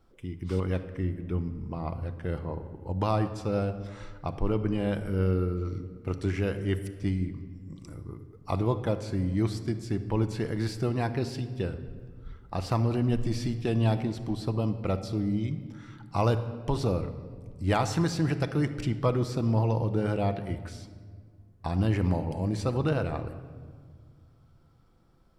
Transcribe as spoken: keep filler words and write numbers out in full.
Kdo, jaký kdo má jakého obhájce a podobně, protože i v té advokaci, justici, policii existují nějaké sítě. A samozřejmě ty sítě nějakým způsobem pracují, ale pozor, já si myslím, že takových případů se mohlo odehrát X. A ne, že mohlo, oni se odehráli.